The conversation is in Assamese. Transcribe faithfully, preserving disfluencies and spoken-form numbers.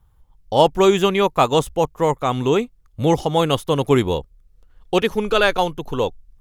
অপ্ৰয়োজনীয় কাগজ-পত্ৰৰ কাম লৈ মোৰ সময় নষ্ট নকৰিব! অতি সোনকালে একাউণ্টটো খোলক!